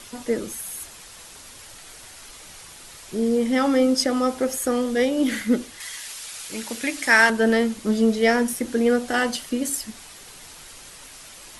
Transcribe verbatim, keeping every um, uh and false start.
Deus. E realmente é uma profissão bem, bem complicada, né? Hoje em dia a disciplina tá difícil.